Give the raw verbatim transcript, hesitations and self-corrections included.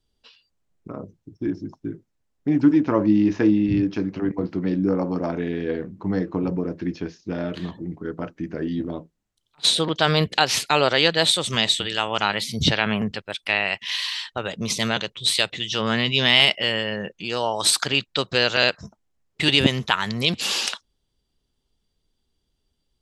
No, sì, sì, sì. Quindi tu ti trovi, sei, cioè, ti trovi molto meglio a lavorare come collaboratrice esterna, comunque partita I V A. Assolutamente. As- Allora, io adesso ho smesso di lavorare sinceramente perché, vabbè, mi sembra che tu sia più giovane di me. Eh, io ho scritto per più di vent'anni